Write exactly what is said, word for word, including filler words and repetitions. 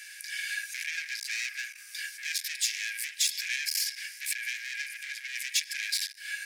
realizada neste dia vinte e três de fevereiro de dois mil e vinte e três.